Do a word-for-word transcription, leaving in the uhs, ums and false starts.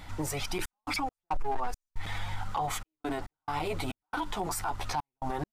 sich die Forschungslabors auf Ebene drei die Wartungsabteilungen